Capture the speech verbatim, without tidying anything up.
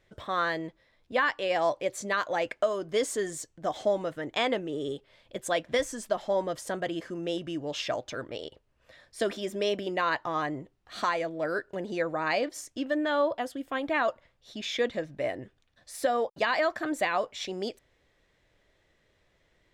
upon Yael, it's not like, oh, this is the home of an enemy. It's like, this is the home of somebody who maybe will shelter me. So he's maybe not on high alert when he arrives, even though, as we find out, he should have been. So Yael comes out. She meets